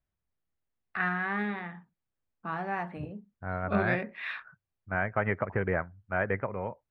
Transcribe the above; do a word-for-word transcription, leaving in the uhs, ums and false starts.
À, hóa ra thế. Ờ, Ok. đấy đấy coi như cậu trừ điểm. Đấy đến cậu đố.